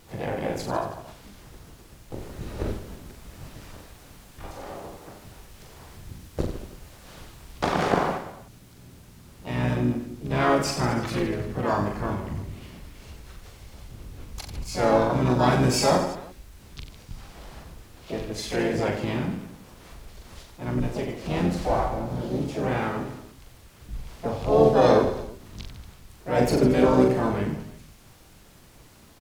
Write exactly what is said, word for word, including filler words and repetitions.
and it's wrong. And now it's time to put on the cone. So I'm going to line this up, get as straight as I can, and I'm going to take a cam swap. I'm going to reach around the whole boat right to the middle of the combing.